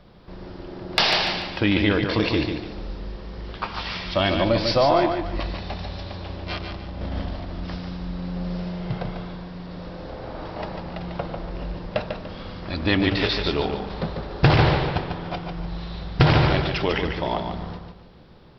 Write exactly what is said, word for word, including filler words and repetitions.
till you hear it clicking. Same on the left side. And then we test it all. And it's working fine.